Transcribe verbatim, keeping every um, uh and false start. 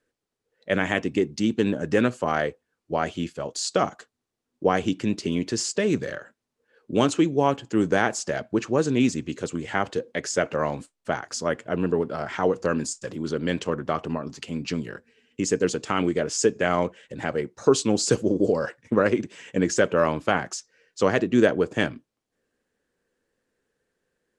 And I had to get deep and identify why he felt stuck, why he continued to stay there. Once we walked through that step, which wasn't easy because we have to accept our own facts. Like I remember what uh, Howard Thurman said. He was a mentor to Doctor Martin Luther King Junior He said, there's a time we got to sit down and have a personal civil war, right? And accept our own facts. So I had to do that with him.